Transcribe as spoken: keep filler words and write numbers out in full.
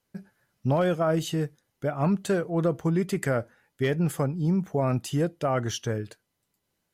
Neureiche, Beamte oder Politiker werden von ihm pointiert dargestellt.